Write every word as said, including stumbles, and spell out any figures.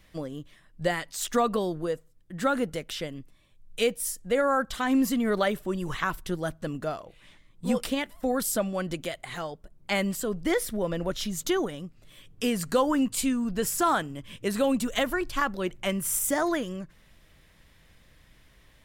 that struggle with drug addiction, it's there are times in your life when you have to let them go. You well, can't force someone to get help. And so this woman, what she's doing is going to The Sun, is going to every tabloid and selling